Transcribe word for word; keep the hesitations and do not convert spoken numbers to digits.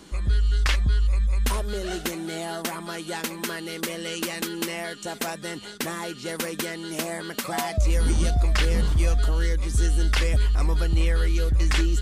A millionaire, I'm a young money millionaire, tougher than Nigerian hair. My criteria compared to your career just isn't fair. I'm a venereal disease,